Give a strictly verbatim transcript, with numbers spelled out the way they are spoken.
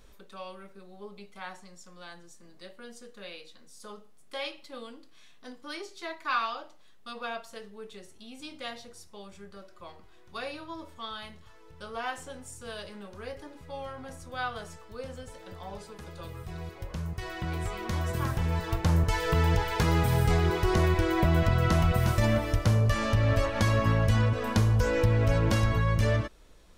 photography, we will be testing some lenses in different situations. So stay tuned and please check out my website, which is easy dash exposure dot com, where you will find the lessons uh, in a written form as well as quizzes and also photography form. Okay, see you next time.